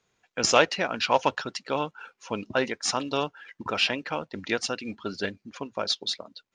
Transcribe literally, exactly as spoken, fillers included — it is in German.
Er ist seither ein scharfer Kritiker von Aljaksandr Lukaschenka, dem derzeitigen Präsidenten von Weißrussland.